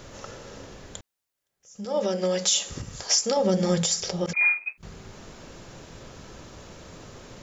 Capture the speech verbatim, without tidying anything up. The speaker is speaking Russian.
Снова ночь, снова ночь, словно.